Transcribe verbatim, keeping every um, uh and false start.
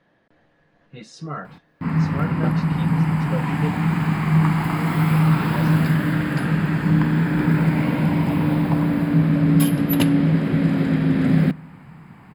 He's smart. Smart enough to keep his intellectual dignity.